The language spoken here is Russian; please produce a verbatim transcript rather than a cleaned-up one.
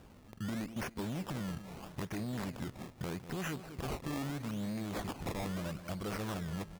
были исполнителями этой музыки, тоже простые люди, не имеющие формального образования.